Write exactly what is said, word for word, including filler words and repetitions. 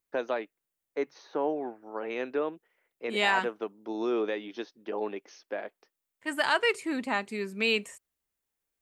because like it's so random and yeah. out of the blue that you just don't expect. Because the other two tattoos made